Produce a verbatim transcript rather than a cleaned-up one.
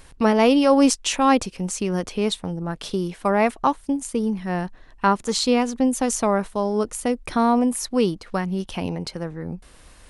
My lady always tried to conceal her tears from the Marquis, for I have often seen her, after she has been so sorrowful, look so calm and sweet when he came into the room.